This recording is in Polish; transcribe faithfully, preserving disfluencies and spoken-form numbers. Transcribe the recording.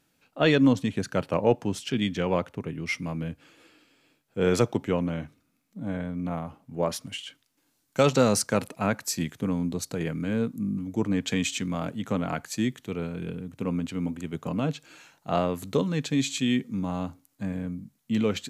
A jedną z nich jest karta Opus, czyli dzieła, które już mamy zakupione na własność. Każda z kart akcji, którą dostajemy, w górnej części ma ikonę akcji, które, którą będziemy mogli wykonać, a w dolnej części ma ilość